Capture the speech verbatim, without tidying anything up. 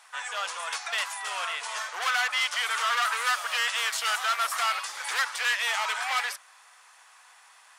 You don't know the best clothing. The whole I D J them are rock the Rap J A shirt, you understand? Rap J A are the maddest.